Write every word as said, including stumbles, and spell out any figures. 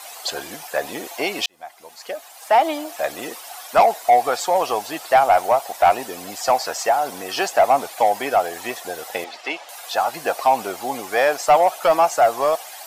Salut. Salut. Et j'ai Marc-Claude Duquette. Salut. Salut. Donc, on reçoit aujourd'hui Pierre Lavoie pour parler d'une mission sociale, mais juste avant de tomber dans le vif de notre invité, j'ai envie de prendre de vos nouvelles, savoir comment ça va,